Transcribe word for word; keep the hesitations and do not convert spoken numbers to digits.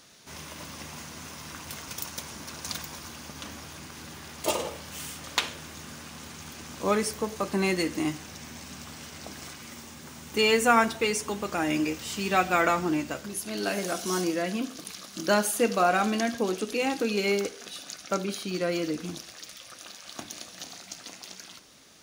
और इसको पकने देते हैं। तेज़ आंच पे इसको पकाएंगे शीरा गाढ़ा होने तक। बिस्मिल्लाहिर्रहमानिर्रहीम। दस से बारह मिनट हो चुके हैं। तो ये अभी शीरा ये देखें